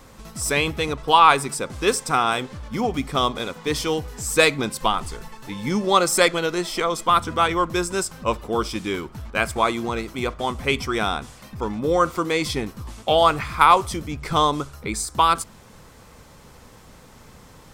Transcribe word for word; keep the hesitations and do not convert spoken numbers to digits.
Same thing applies, except this time you will become an official segment sponsor. Do you want a segment of this show sponsored by your business? Of course you do. That's why you want to hit me up on Patreon. For more information on how to become a sponsor